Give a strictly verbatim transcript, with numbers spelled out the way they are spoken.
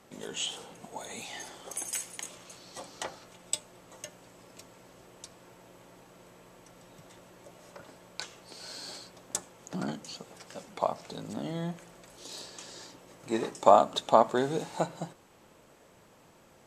Fingers away. Alright, so that popped in there. Get it popped, pop rivet.